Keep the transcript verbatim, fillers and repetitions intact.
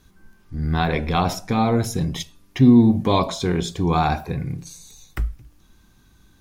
Madagascar sent two boxers to Athens.